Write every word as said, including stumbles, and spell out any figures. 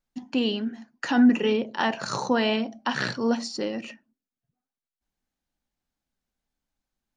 Dîm Cymru ar chwe achlysur.